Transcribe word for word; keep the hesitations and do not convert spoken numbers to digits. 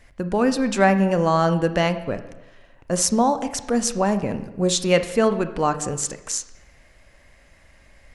The boys were dragging along the banquet, a small express wagon which they had filled with blocks and sticks.